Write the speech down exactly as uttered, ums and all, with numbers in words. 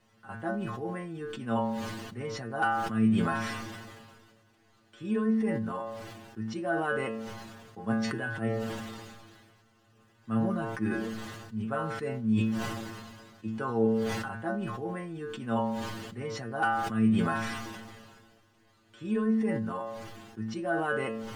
熱海方面行きの電車が参ります。黄色い線の内側でお待ちください。まもなくにばん線に伊東熱海方面行きの電車が参ります。黄色い線の内側で